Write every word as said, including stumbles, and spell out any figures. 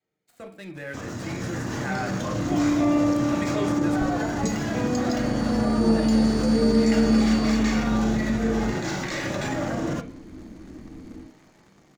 Something there that Jesus had. Let me close this one.